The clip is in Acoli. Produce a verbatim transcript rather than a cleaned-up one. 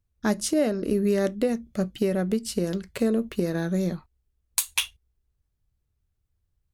acel i wi adek pa pyera abicel kelo pyera aryo.